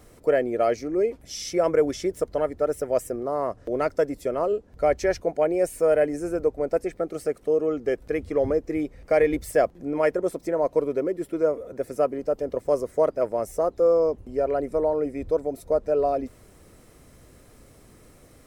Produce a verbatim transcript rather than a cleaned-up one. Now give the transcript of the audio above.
Curea Nirajului și am reușit, săptămâna viitoare se va semna un act adițional ca aceeași companie să realizeze documentație și pentru sectorul de trei kilometri care lipsea. Mai trebuie să obținem acordul de mediu, studiul de fezabilitate într-o fază foarte avansată, iar la nivelul anului viitor vom scoate la